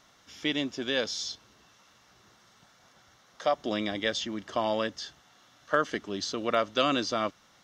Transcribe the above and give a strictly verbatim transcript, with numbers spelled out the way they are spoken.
fit into this coupling, I guess you would call it, perfectly. So what I've done is I've